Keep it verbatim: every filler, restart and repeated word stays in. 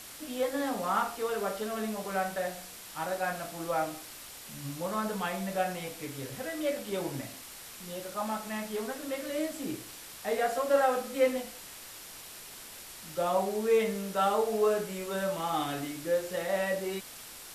කියන වාක්‍යවල වචන වලින් ඔයගලන්ට අරගන්න පුළුවන් මොනවද මයින්ඩ් ගන්න එක කියලා. හැබැයි මේක කියවුන්නේ නැහැ. මේක කමක් නැහැ කියවුනට මේක ලේසි. ඇයි යසෝදරාවට කියන්නේ? ගව්වෙන් ගව්ව දිව මාලිග සෑදේ